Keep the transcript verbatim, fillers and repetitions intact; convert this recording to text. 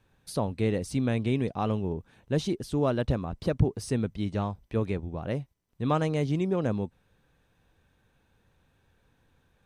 ဆောင်ခဲ့တဲ့စီမံကိန်းတွေအားလုံးကိုလက်ရှိအစိုးရလက်ထက်မှာဖျက်ဖို့အဆင်မပြေကြောင်းပြောခဲ့ပူပါတယ်မြန်မာနိုင်ငံယင်းနှိမ့်မြုပ်နှံမှု